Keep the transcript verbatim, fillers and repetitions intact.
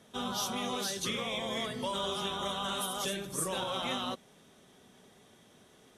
Miłościwy Boże pro nas przed wrogiem.